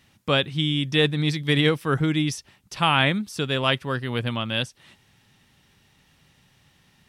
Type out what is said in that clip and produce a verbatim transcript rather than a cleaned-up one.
but he did the music video for Hootie's Time, so they liked working with him on this.